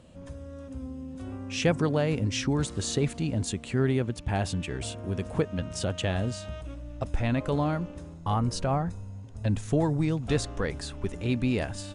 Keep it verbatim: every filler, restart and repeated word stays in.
Chevrolet ensures the safety and security of its passengers with equipment such as a panic alarm, OnStar, and four-wheel disc brakes with A B S.